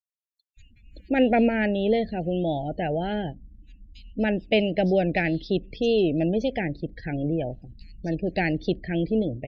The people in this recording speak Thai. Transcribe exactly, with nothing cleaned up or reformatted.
มันประมาณนี้เลยค่ะคุณหมอ แต่ว่ามันเป็นกระบวนการคิดที่มันไม่ใช่การคิดครั้งเดียวค่ะ มันคือการคิดครั้งที่ หนึ่ง ไป